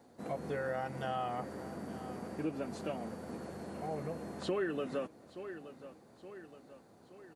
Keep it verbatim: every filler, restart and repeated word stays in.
Up there on, uh... He lives on Stone. Oh, no. Sawyer lives up. Sawyer lives up. Sawyer lives up. Sawyer